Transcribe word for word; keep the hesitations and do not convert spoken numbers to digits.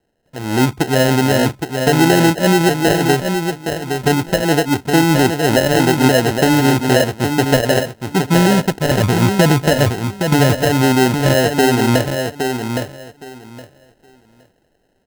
and loop it round and round, and you know, and is it there, and is it there, then you turn it at your fingers, and then it's there, the fingers is there, instead of there, instead of there, instead of there,